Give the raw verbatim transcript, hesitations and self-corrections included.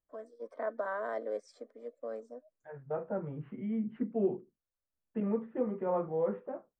coisa de trabalho, esse tipo de coisa. Exatamente. E, tipo, tem muito filme que ela gosta,